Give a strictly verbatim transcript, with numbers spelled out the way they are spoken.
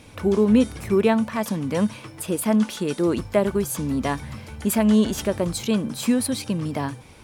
도로 및 교량 파손 등 재산 피해도 잇따르고 있습니다. 이상이 이 시각 간추린 주요 소식입니다.